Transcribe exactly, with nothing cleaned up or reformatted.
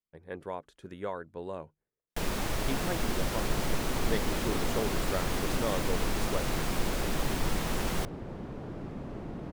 and dropped to the yard below. He tightened the harness, making sure the shoulder straps were snug over the sweater.